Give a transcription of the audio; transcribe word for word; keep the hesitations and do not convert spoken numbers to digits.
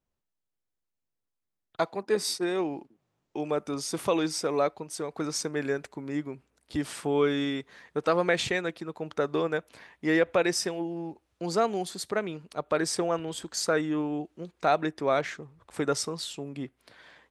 Aconteceu, o Matheus, você falou isso do celular, aconteceu uma coisa semelhante comigo, que foi, eu tava mexendo aqui no computador, né? E aí apareceu um- uns anúncios pra mim. Apareceu um anúncio que saiu um tablet, eu acho, que foi da Samsung.